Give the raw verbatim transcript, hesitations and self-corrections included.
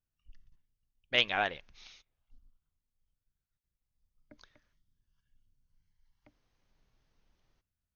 Venga, dale.